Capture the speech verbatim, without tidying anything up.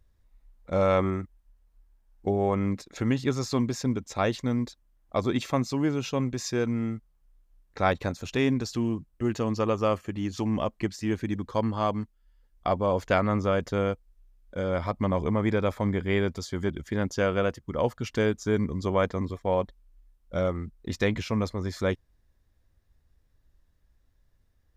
Ähm, und für mich ist es so ein bisschen bezeichnend. Also ich fand es sowieso schon ein bisschen, klar, ich kann es verstehen, dass du Bülter und Salazar für die Summen abgibst, die wir für die bekommen haben. Aber auf der anderen Seite äh, hat man auch immer wieder davon geredet, dass wir finanziell relativ gut aufgestellt sind und so weiter und so fort. Ähm, ich denke schon, dass man sich vielleicht